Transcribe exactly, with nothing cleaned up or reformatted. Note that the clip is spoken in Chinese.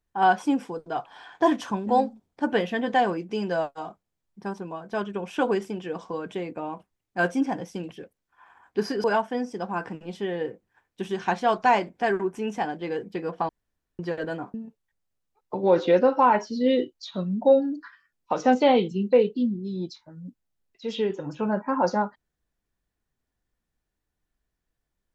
呃幸福的。但是成嗯功它本身就带有一定的叫什么叫这种社会性质和这个呃金钱的性质。对，所以我要分析的话，肯定是就是还是要带带入金钱的这个这个方，你觉得呢？嗯。我觉得话，其实成功好像现在已经被定义成，就是怎么说呢？它好像